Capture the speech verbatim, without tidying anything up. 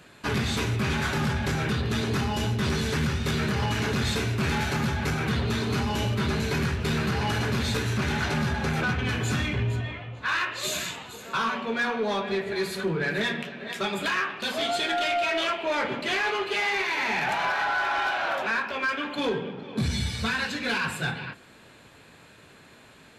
Ah, como é o óbvio e frescura, né? Vamos lá? Tô sentindo quem quer meu corpo. Quer ou não quer? Ah, tomar no cu. Para de graça.